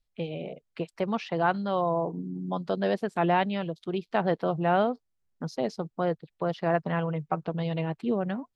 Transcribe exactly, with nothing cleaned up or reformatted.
eh, que estemos llegando un montón de veces al año los turistas de todos lados, no sé, eso puede, puede llegar a tener algún impacto medio negativo, ¿no?